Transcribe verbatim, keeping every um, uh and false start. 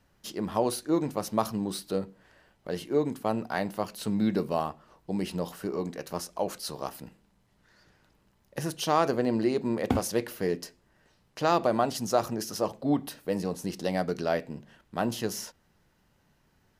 ich im Haus irgendwas machen musste, weil ich irgendwann einfach zu müde war, um mich noch für irgendetwas aufzuraffen. Es ist schade, wenn im Leben etwas wegfällt. Klar, bei manchen Sachen ist es auch gut, wenn sie uns nicht länger begleiten. Manches